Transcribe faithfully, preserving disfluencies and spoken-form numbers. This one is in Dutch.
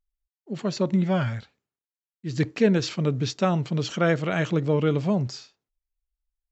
Of was dat niet waar? Is de kennis van het bestaan van de schrijver eigenlijk wel relevant?